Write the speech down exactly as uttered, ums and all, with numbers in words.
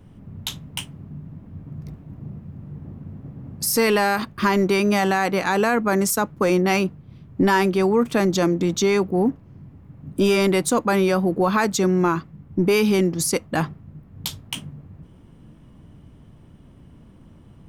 Sela hande nyalade alarba ni sappo e nayi nange wurtan jamdi jego yende toban yahugo ha jemma be hendu sedda.